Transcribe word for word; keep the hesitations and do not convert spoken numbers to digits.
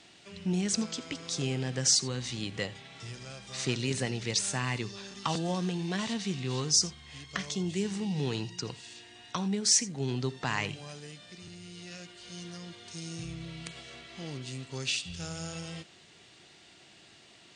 mesmo que pequena, da sua vida. Feliz aniversário ao homem maravilhoso a quem devo muito, ao meu segundo pai. Com alegria que não tem onde encostar.